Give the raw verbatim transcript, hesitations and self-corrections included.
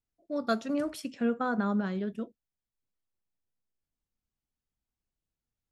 어, 나중에 혹시 결과 나오면 알려줘.